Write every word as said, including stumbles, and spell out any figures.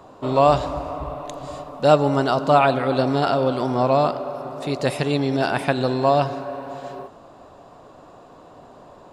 الله. باب من أطاع العلماء والأمراء في تحريم ما أحل الله